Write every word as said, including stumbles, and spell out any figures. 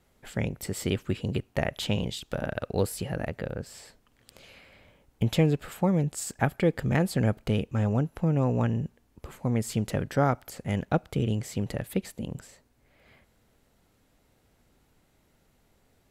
Frank to see if we can get that changed, but we'll see how that goes. In terms of performance, after a command center update, my one point oh one performance seemed to have dropped, and updating seemed to have fixed things.